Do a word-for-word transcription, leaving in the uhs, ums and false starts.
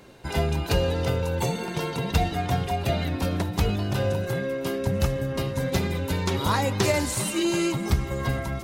I can see